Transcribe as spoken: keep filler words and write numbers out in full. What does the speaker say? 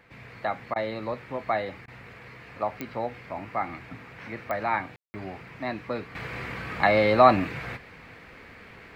จับไฟรถทั่วไปล็อกที่โชคสองฝั่งยึดไฟล่างอยู่แน่นปึกไอรอน